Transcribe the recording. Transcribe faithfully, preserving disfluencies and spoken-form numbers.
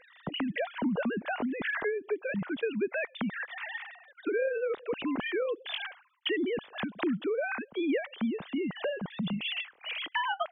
Kilka fundamentalnych pytań chociażby takich. Co rozpoczął się od czym jest kultura i jaki jest jej sens dziś?